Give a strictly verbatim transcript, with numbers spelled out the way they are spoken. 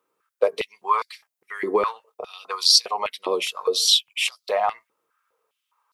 that didn't work very well. Uh, there was a settlement and I was, I was shut down.